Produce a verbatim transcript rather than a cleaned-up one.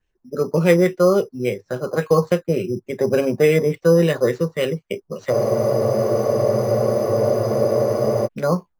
Grupos hay de todo y esa es otra cosa que, que te permite ver esto de las redes sociales, que, o sea, ¿no?